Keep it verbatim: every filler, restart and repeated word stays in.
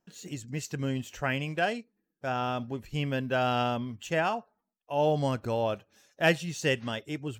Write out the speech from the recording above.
is Mister Moon's training day um, with him and um, Chow. Oh, my God. As you said, mate, it was